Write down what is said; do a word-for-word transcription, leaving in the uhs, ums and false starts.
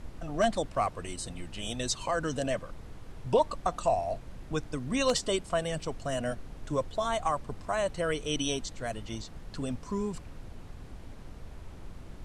and rental properties in Eugene is harder than ever. Book a call with the Real Estate Financial Planner to apply our proprietary eighty-eight strategies to improve